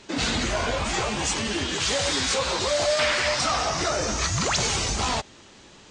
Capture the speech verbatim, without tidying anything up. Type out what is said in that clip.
The undisputed champions of the world, Top Gun.